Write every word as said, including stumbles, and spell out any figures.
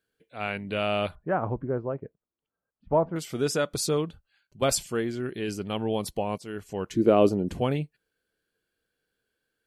And uh, yeah, I hope you guys like it. Sponsors for this episode, West Fraser is the number one sponsor for two thousand twenty.